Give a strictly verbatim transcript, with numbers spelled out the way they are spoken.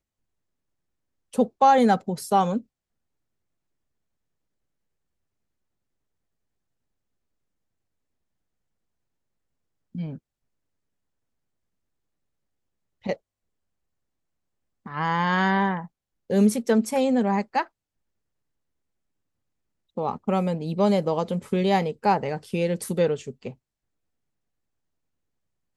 족발이나 보쌈은? 응. 배- 아, 음식점 체인으로 할까? 좋아. 그러면 이번에 너가 좀 불리하니까 내가 기회를 두 배로 줄게.